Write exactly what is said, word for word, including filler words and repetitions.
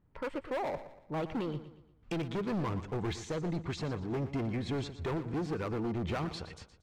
Perfect role, like me. In a given month, over seventy percent of LinkedIn users don't visit other leading job sites.